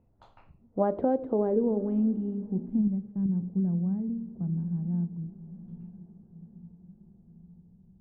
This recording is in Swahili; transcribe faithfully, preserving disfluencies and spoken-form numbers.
Watoto walio wengi hupenda sana kula wali kwa maharagwe.